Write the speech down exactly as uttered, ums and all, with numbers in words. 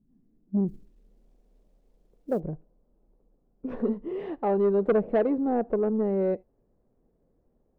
Hm. Dobre. Ale nie, no teda charizma podľa mňa je